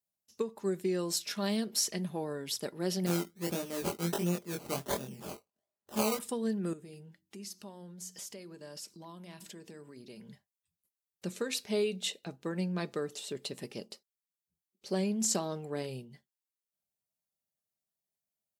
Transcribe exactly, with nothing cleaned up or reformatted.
This book reveals triumphs and horrors that resonate with our Powerful and moving, these poems stay with us long after their reading. The first page of Burning My Birth Certificate. Plain Song Rain.